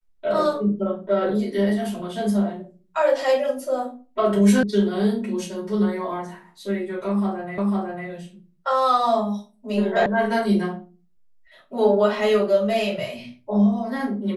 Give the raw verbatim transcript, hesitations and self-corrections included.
呃，政策呃一呃叫什么政策来着？二胎政策。呃，独生只能独生，不能有二胎，所以就刚好在那刚好在那个时候。哦，明对，那白。那那你呢？我我还有个妹妹。哦，那你